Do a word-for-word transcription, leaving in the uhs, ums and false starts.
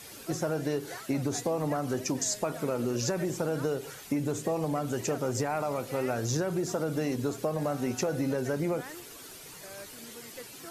سره د دوستانو منځ چوک سپک کړل ژبې سره د دوستانو منځ چاته زیاړه وکړل ژبې سره د دوستانو منځ چا دی لزري وکړل